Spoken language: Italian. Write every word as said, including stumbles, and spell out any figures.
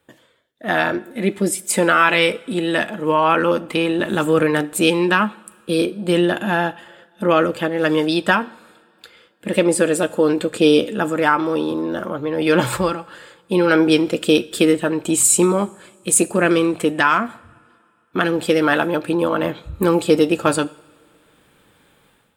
eh, riposizionare il ruolo del lavoro in azienda e del eh, ruolo che ha nella mia vita, perché mi sono resa conto che lavoriamo in, o almeno io lavoro in un ambiente che chiede tantissimo e sicuramente dà, ma non chiede mai la mia opinione, non chiede di cosa